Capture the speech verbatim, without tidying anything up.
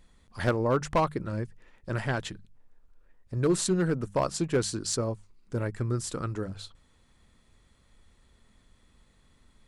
I had a large pocket knife and a hatchet, and no sooner had the thought suggested itself than I commenced to undress.